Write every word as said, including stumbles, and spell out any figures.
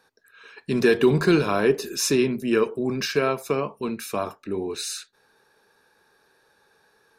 In der Dunkelheit sehen wir unschärfer und farblos.